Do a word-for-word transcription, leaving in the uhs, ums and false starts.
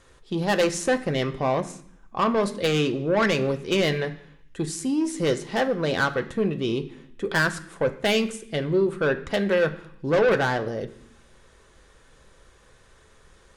He had a second impulse, almost a warning within, to seize his heavenly opportunity to ask for thanks and move her tender, lowered eyelid.